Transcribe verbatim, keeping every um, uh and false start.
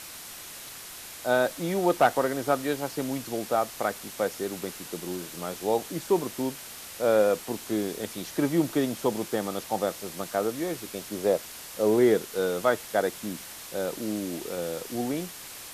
Uh, e o ataque organizado de hoje vai ser muito voltado para aquilo que vai ser o Benfica Bruges mais logo. E, sobretudo, uh, porque, enfim, escrevi um bocadinho sobre o tema nas conversas de bancada de hoje. E quem quiser ler, uh, vai ficar aqui uh, o, uh, o link.